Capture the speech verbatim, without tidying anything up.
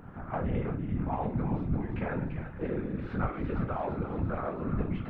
Hani altımız buyken e, sınav öncesi de aldığımızda demiştik.